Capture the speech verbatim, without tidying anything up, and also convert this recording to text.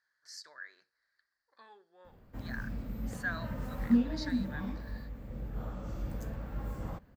story. Oh, whoa. Yeah. So, okay, I'm going to show you about